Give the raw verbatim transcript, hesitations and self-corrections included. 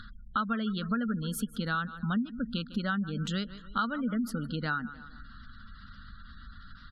அவளை எவ்வளவு நேசிக்கிறான், மன்னிப்பு கேட்கிறான் என்று அவளிடம் சொல்கிறான்.